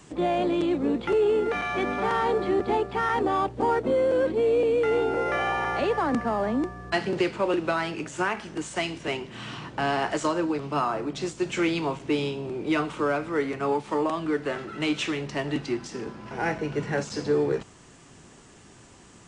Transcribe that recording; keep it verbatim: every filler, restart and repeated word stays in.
Daily routine, it's time to take time out for beauty. Avon calling. I think they're probably buying exactly the same thing uh, as other women buy, which is the dream of being young forever, you know, or for longer than nature intended you to. I think it has to do with